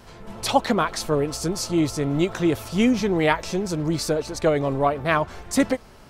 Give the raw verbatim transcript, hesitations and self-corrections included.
Tokamaks, for instance, used in nuclear fusion reactions and research that's going on right now, typically